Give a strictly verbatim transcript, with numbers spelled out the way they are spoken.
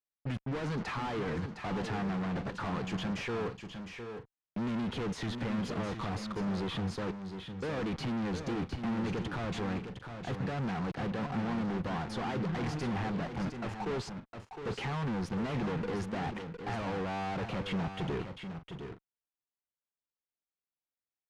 wasn't tired by the time I wound up at college, which I'm sure, which I'm sure many kids whose parents are classical musicians, like, they're already ten years deep, and when they get to college, they're like, I've done that, like, I don't, I want to move on. So I, I just didn't have that. And of course, the counter is, the negative is that I had a lot of catching up to do.